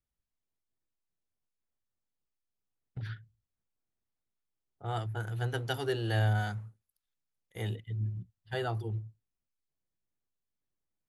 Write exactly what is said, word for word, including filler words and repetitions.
اه ف- فانت بتاخد ال ال- الفايدة على طول.